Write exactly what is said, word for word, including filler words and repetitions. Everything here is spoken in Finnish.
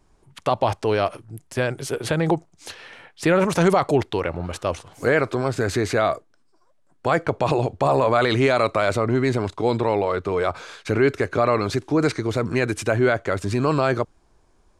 tapahtuu ja se, se, se niin kuin, siinä on semmoista hyvää kulttuuria mun mielestä taustalla. Ehdottomasti siis ja paikkapallo pallo välillä hierotaan ja se on hyvin semmoista kontrolloitua ja se rytke kadonnut. Sitten kuitenkin kun sä mietit sitä hyökkäystä, niin siinä on aika